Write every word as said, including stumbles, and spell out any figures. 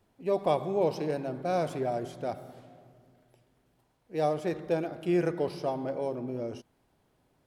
joka vuosi ennen pääsiäistä. Ja sitten kirkossamme on myös